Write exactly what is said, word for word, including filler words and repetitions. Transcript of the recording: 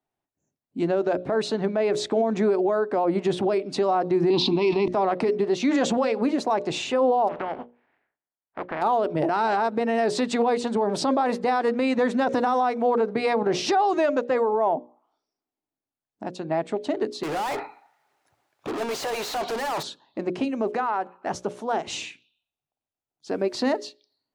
You know, that person who may have scorned you at work, oh, you just wait until I do this, and they, they thought I couldn't do this. You just wait. We just like to show off, don't we? Okay, I'll admit, I, I've been in those situations where when somebody's doubted me, there's nothing I like more than to be able to show them that they were wrong. That's a natural tendency, right? But let me tell you something else. In the kingdom of God, that's the flesh. Does that make sense?